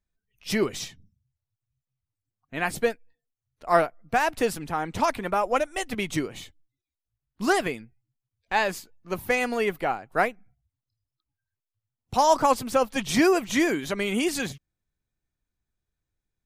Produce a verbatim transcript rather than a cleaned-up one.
Jewish. And I spent our baptism time talking about what it meant to be Jewish. Living as the family of God, right? Paul calls himself the Jew of Jews. I mean, he's as